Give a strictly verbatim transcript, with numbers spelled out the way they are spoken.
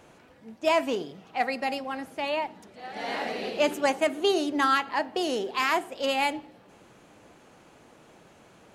Devi. Everybody want to say it? Devi. It's with a V, not a B, as in